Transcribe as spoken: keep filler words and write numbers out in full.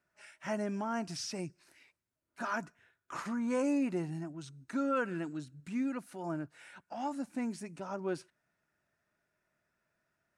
had in mind to say, God created and it was good and it was beautiful and all the things that God was